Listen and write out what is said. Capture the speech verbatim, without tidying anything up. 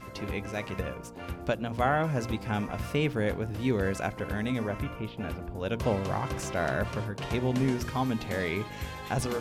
to executives. But Navarro has become a favorite with viewers after earning a reputation as a political rock star for her cable news commentary. As a